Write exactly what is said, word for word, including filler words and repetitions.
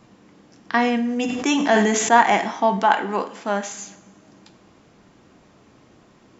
I am meeting Alyssa at Hobart Road first